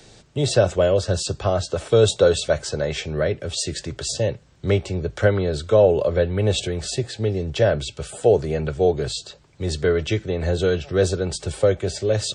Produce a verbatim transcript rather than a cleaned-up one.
New South Wales has surpassed the first dose vaccination rate of sixty percent, meeting the Premier's goal of administering six million jabs before the end of August. Miz Berejiklian has urged residents to focus less